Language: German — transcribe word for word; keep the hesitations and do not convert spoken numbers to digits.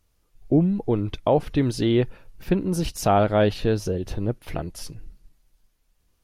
Um und auf dem See finden sich zahlreiche seltene Pflanzen.